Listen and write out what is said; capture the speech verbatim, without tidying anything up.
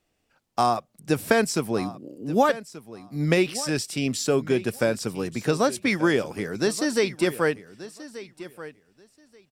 Uh, defensively, uh, what defensively, makes what this team so good defensively? Because let's be real here. This is a different. This is a different.